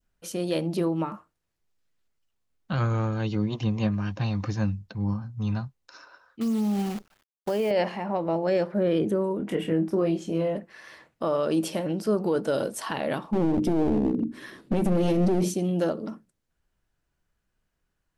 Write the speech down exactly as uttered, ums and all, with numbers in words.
一些研究吗？呃，有一点点吧，但也不是很多。你呢？嗯，我也还好吧，我也会就只是做一些，呃，以前做过的菜，然后就没怎么研究新的了。